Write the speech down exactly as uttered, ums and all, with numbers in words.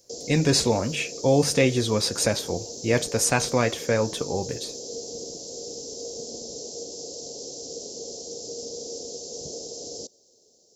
In this launch, all stages were successful, yet the satellite failed to orbit.